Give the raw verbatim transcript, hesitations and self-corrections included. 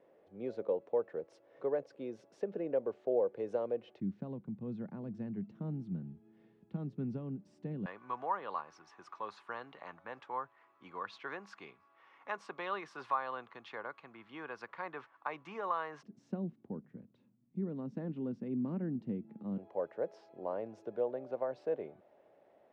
musical portraits. Gorecki's Symphony Number four pays homage to fellow composer Alexander Tonsman. Tonsman's own stele memorializes his close friend and mentor, Igor Stravinsky. And Sibelius's Violin Concerto can be viewed as a kind of idealized self-portrait. Here in Los Angeles, a modern take on portraits lines the buildings of our city.